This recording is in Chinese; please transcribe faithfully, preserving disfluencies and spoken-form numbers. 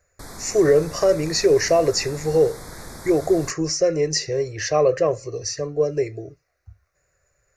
妇人潘明秀杀了情妇后，又供出三年前已杀了丈夫的相关内幕。